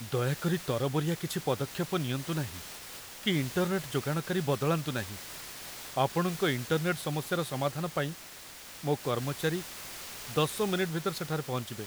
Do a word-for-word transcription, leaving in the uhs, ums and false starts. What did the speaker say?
ଦୟାକରି ତରବରିଆ କିଛି ପଦକ୍ଷେପ ନିଅନ୍ତୁ ନାହିଁ କି ଇଣ୍ଟରନେଟ୍ ଯୋଗାଣକାରୀ ବଦଳାନ୍ତୁ ନାହିଁ। ଆପଣଙ୍କ ଇଣ୍ଟରନେଟ୍ ସମସ୍ୟାର ସମାଧାନ ପାଇଁ ମୋ କର୍ମଚାରୀ ଦଶ ମିନିଟ୍ ଭିତରେ ସେଠାରେ ପହଞ୍ଚିବେ।